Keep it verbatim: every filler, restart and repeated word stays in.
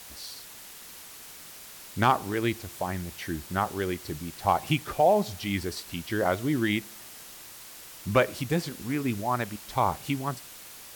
Not really to find the truth, not really to be taught. He calls Jesus teacher, as we read, but he doesn't really want to be taught. He wants